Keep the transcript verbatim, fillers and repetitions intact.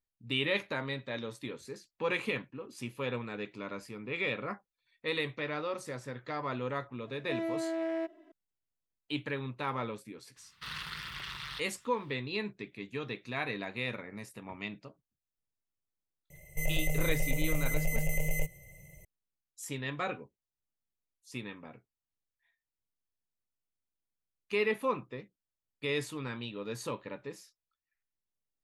directamente a los dioses. Por ejemplo, si fuera una declaración de guerra, el emperador se acercaba al oráculo de Delfos y preguntaba a los dioses: ¿es conveniente que yo declare la guerra en este momento? Y recibí una respuesta. Sin embargo, sin embargo, Querefonte, que es un amigo de Sócrates,